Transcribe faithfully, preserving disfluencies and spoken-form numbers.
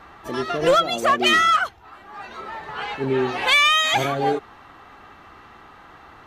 Ini